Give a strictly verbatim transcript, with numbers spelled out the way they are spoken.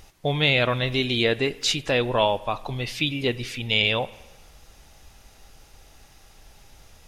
Omero nell'Iliade cita Europa come figlia di Fineo.